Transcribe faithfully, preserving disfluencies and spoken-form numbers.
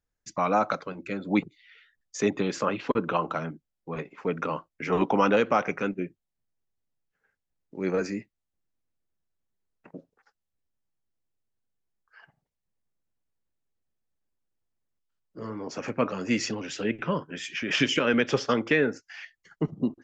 par là, quatre-vingt-quinze, oui, c'est intéressant. Il faut être grand quand même. Ouais, il faut être grand. Je ne recommanderais pas à quelqu'un de... Oui, vas-y. Non, non, ça ne fait pas grandir, sinon je serais grand. Je, je, je suis à un mètre soixante-quinze.